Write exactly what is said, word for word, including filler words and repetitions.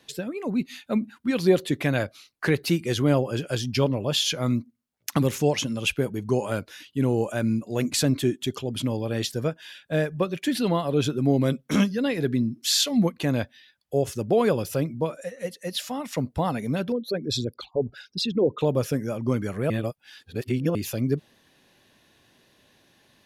You know, we um, we're there to kind of critique as well as, as journalists. Um, And we're fortunate in the respect we've got, uh, you know, um, links into to clubs and all the rest of it. Uh, but the truth of the matter is, at the moment, United have been somewhat kind of off the boil, I think. But it, it's far from panic. I mean, I don't think this is a club. This is not a club I think that are going to be a rare thing.